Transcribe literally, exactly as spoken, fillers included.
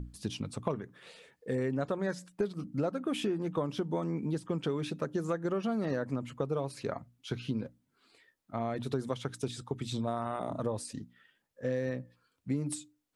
styczne, cokolwiek. Natomiast też dlatego się nie kończy, bo nie skończyły się takie zagrożenia jak na przykład Rosja czy Chiny. I tutaj zwłaszcza chcę się skupić na Rosji. Więc